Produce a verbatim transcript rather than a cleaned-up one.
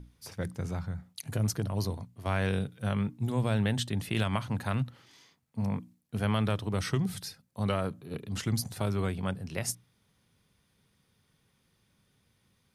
Zweck der Sache. Ganz genauso, weil ähm, nur weil ein Mensch den Fehler machen kann, wenn man darüber schimpft oder äh, im schlimmsten Fall sogar jemand entlässt,